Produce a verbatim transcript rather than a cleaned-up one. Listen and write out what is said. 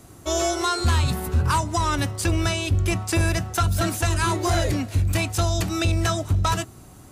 All my life I wanted to make it to the top. Some said I wouldn't, they told me no, but